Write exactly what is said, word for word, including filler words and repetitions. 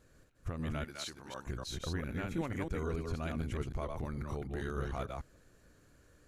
from United Supermarkets Arena. Now, if you want to get there early tonight and enjoy the popcorn and cold beer or hot dog,